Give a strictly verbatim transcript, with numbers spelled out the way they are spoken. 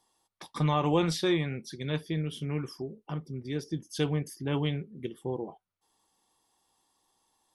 Teqqen ɣer wansayen d tegnatin n usnulfu am tmedyazt i d-ttawint tlawin deg lfuruḥ.